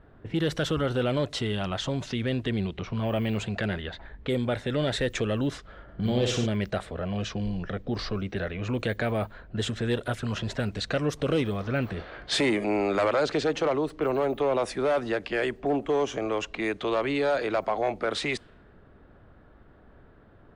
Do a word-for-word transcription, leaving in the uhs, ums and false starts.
Decir a estas horas de la noche, a las once y veinte minutos, una hora menos en Canarias, que en Barcelona se ha hecho la luz, no es una metáfora, no es un recurso literario. Es lo que acaba de suceder hace unos instantes. Carlos Torreiro, adelante. Sí, la verdad es que se ha hecho la luz, pero no en toda la ciudad, ya que hay puntos en los que todavía el apagón persiste.